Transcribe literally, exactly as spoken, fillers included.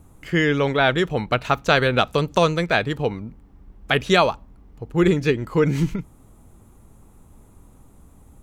คือโรงแรมที่ผมประทับใจเป็นอันดับต้นๆตั้งแต่ที่ผมไปเที่ยวอ่ะผมพูดจริงๆคุณ